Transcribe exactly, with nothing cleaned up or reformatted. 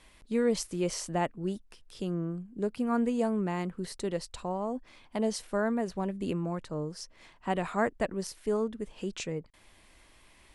Eurystheus, that weak king, looking on the young man who stood as tall and as firm as one of the immortals, had a heart that was filled with hatred.